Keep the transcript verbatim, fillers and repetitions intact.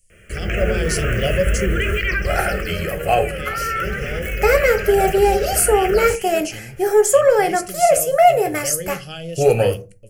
Compromising love of truth. Vähän liian vauhdikas. Tämä tie vie isoon mäkeen, johon sulo ei ole kiersi menemästä. Huomaat,